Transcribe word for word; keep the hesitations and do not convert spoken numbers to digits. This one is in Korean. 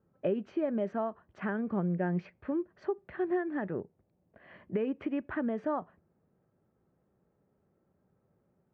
에이치엠에서 장건강식품 속 편한 하루, 네이트리팜에서